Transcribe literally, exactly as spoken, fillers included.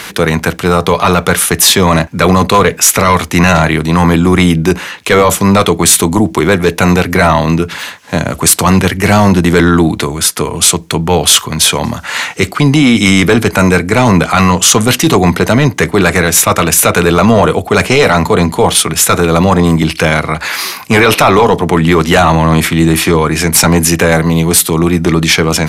Era interpretato alla perfezione da un autore straordinario di nome Lou Reed, che aveva fondato questo gruppo, i Velvet Underground, eh, questo underground di velluto, questo sottobosco, insomma. E quindi i Velvet Underground hanno sovvertito completamente quella che era stata l'estate dell'amore, o quella che era ancora in corso l'estate dell'amore in Inghilterra. In realtà loro proprio li odiavano i figli dei fiori, senza mezzi termini. Questo Lou Reed lo diceva sen-